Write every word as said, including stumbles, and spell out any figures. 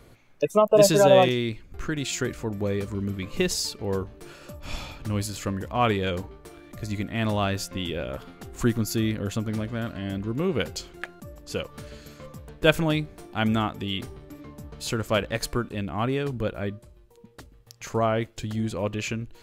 It's not that this I is a like... pretty straightforward way of removing hiss or noises from your audio, because you can analyze the uh, frequency or something like that and remove it. So definitely, I'm not the certified expert in audio, but I try to use Audition